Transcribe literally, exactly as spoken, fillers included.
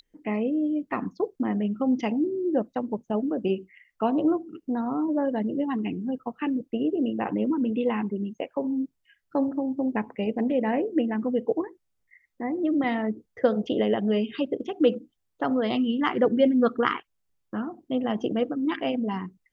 cái cảm xúc mà mình không tránh được trong cuộc sống, bởi vì có những lúc nó rơi vào những cái hoàn cảnh hơi khó khăn một tí thì mình bảo nếu mà mình đi làm thì mình sẽ không không không không gặp cái vấn đề đấy, mình làm công việc cũ ấy. Đấy, nhưng mà thường chị lại là người hay tự trách mình, xong rồi anh ấy lại động viên ngược lại. Đó nên là chị mới nhắc em là